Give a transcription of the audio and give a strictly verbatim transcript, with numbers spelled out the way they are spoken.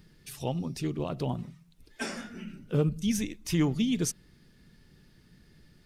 Fromm und Theodor Adorno. Ähm, diese Theorie des